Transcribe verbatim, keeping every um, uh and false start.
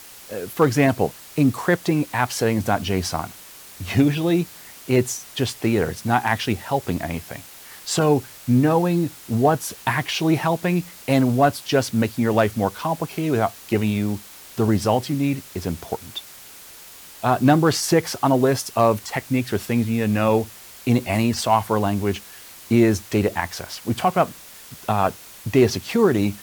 Uh, for example, encrypting app settings.json. Usually it's just theater. It's not actually helping anything. So knowing what's actually helping and what's just making your life more complicated without giving you the results you need is important. Uh, number six on a list of techniques or things you need to know in any software language is data access. We talked about uh, data security,